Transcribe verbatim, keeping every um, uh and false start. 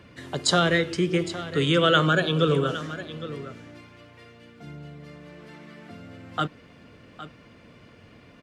अच्छा आ रहा है, ठीक है। तो ये वाला हमारा एंगल होगा, हमारा एंगल होगा। अब अब